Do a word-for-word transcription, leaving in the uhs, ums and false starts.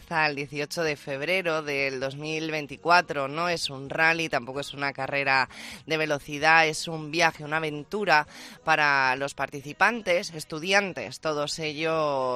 hasta el dieciocho de febrero del dos mil veinticuatro. No es un rally, tampoco es una carrera de velocidad, es un viaje, una aventura para los participantes, estudiantes, todos ellos